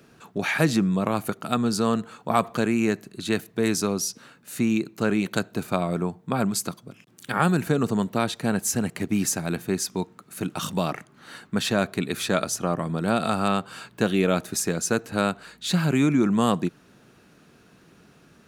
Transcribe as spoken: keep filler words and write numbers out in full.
وحجم مرافق أمازون وعبقرية جيف بيزوس في طريقة تفاعله مع المستقبل. عام ألفين وثمانية عشر كانت سنة كبيسة على فيسبوك في الأخبار، مشاكل إفشاء أسرار عملائها، تغييرات في سياستها. شهر يوليو الماضي